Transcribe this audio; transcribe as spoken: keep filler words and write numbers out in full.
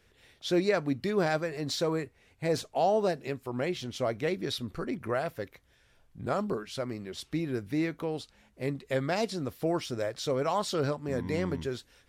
So yeah, we do have it. And so it has all that information. So I gave you some pretty graphic numbers. I mean, the speed of the vehicles, and imagine the force of that. So it also helped me on mm. damages